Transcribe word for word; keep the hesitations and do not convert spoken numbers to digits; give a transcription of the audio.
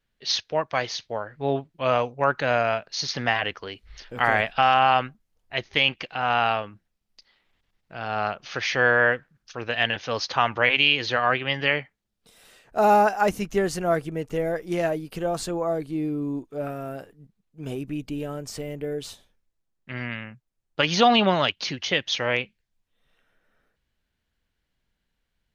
Sport by sport. We'll uh, work uh, systematically. All Okay. right. Um, I think um, uh, for sure for the N F L's Tom Brady. Is there argument there? Uh, I think there's an argument there. Yeah, you could also argue uh, maybe Deion Sanders. Mm. But he's only won like two chips, right?